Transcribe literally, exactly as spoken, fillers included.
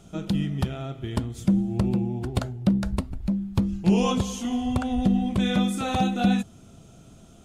que me abençoou. Oxum, deusa das